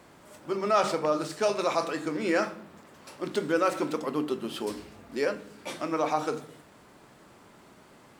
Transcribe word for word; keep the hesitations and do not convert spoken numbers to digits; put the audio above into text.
بالمناسبة السكالد راح أعطيكم إياه، أنتم بيناتكم تقعدون تدرسون، زين؟ أنا راح آخذ